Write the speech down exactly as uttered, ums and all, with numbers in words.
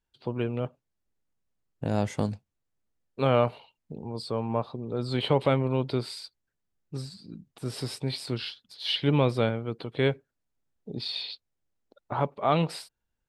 Das Problem, ne? Ja, schon. Naja, muss man machen. Also ich hoffe einfach nur, dass, dass es nicht so sch schlimmer sein wird, okay? Ich hab Angst,